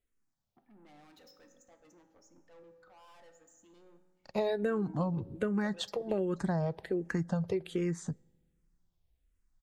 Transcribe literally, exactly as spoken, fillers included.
né, onde as coisas talvez não fossem tão claras assim, É, não, não não é sobre tipo uma outra atividade. época, o Caetano tem o quê?